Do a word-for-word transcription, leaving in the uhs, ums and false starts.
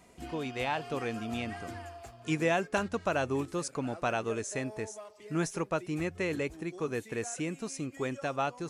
y de alto rendimiento. Ideal tanto para adultos como para adolescentes, nuestro patinete eléctrico de trescientos cincuenta vatios